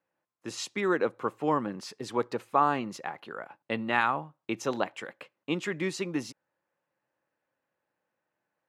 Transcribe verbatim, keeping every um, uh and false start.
The spirit of performance is what defines Acura, and now it's electric. Introducing the Z-